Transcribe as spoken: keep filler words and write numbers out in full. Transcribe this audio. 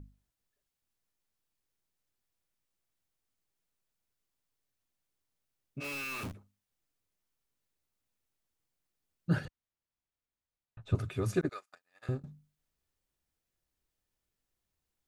うん。ちょっと気をつけてくださいね。